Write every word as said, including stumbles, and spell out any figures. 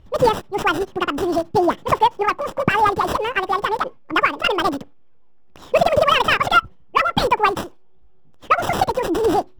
Le P S, ils ont choisi pour capable diriger le pays. Sauf que ils ont comparé la réalité haïtienne avec la réalité américaine. D'accord, c'est la même bagarre du tout. Nous sommes avec ça parce que le pays de Haïti, la société qui est dirigée